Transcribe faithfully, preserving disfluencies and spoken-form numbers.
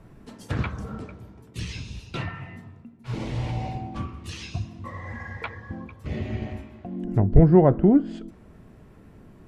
Alors, bonjour à tous.